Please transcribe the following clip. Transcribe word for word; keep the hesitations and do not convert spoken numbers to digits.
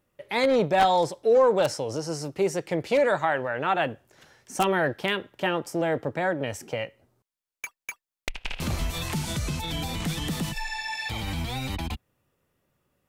any bells or whistles. This is a piece of computer hardware, not a summer camp counselor preparedness kit.